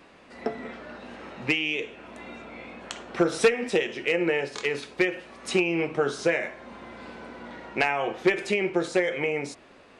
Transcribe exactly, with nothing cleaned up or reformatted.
The percentage in this is fifteen percent. Now, fifteen percent means